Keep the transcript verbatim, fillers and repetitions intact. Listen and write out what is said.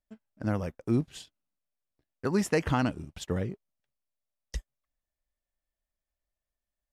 And they're like, oops. At least they kind of oopsed, right?